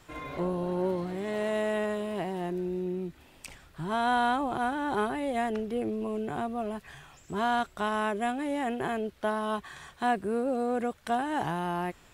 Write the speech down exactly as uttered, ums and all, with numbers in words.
O em hawayan dimun abala makadang yan anta agurukak